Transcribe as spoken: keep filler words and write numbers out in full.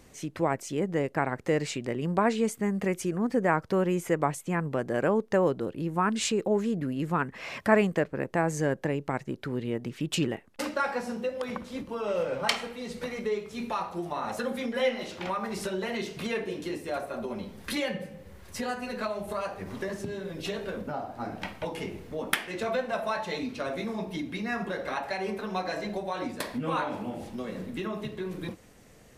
Situație de caracter și de limbaj este întreținut de actorii Sebastian Bădărău, Teodor Ivan și Ovidiu Ivan, care interpretează trei partituri dificile. Dacă suntem o echipă, hai să fim spirit de echipă acum, să nu fim leneși, cum oamenii sunt leneși, pierd din chestia asta, Doni. Pierd! Ții la tine ca la un frate, putem să începem? Da, hai. Ok, bun. Deci avem de-a face aici, vine un tip bine îmbrăcat care intră în magazin cu o valiză. Nu, nu, nu. Nu e. Vine un tip...